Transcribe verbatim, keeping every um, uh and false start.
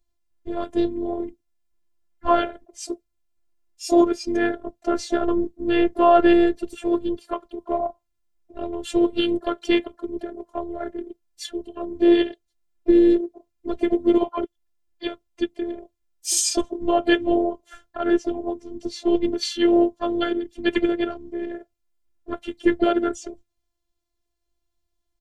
いや、でも、はい、そ、そうですね。私、あの、メーカーでちょっと商品企画とか、あの、商品化計画みたいなのを考える仕事なんで、で、まあ、結構グローバルでやってて、そう、まあでも、あれですよ、本当に商品の仕様を考える、決めていくだけなんで、まあ結局あれなんですよ。